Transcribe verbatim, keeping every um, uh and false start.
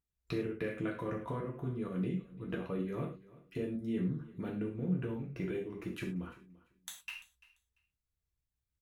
Tedo tek lakotokoto kunyo-ni odoko yot pien nyim ma numu dong kirego ki cuma.